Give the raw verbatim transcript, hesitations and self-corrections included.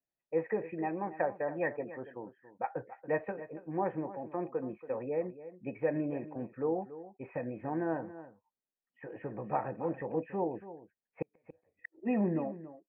Est-ce que finalement ça a servi à quelque chose? Bah, heu, la seule moi je me contente comme historienne d'examiner le complot et sa mise en œuvre. Je je peux pas répondre sur autre chose. C'est oui ou non?